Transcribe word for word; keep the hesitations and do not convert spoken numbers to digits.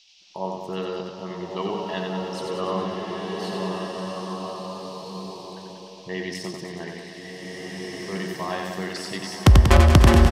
of the um, low end as well. So maybe something like thirty-five, thirty-six.